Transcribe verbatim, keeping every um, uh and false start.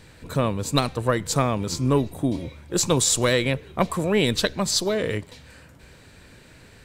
Come, it's not the right time. It's no cool. It's no swagging. I'm Korean. Check my swag.